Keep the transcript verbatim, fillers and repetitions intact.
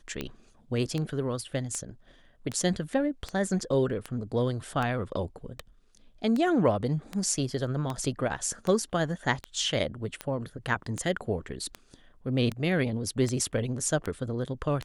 tree, waiting for the roast venison, which sent a very pleasant odor from the glowing fire of oak wood. And young Robin was seated on the mossy grass, close by the thatched shed which formed the captain's headquarters, where Maid Marian was busy spreading the supper for the little party.